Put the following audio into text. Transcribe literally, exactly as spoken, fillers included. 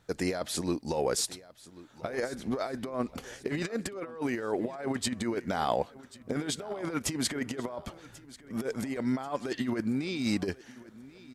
at the absolute lowest. I, I, I don't. If you didn't do it earlier, why would you do it now? And there's no way that a team is going to give up the, the amount that you would need